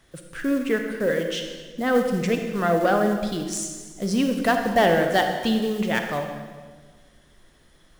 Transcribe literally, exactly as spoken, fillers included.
You have proved your courage. Now we can drink from our well in peace, as you have got the better of that thieving jackal."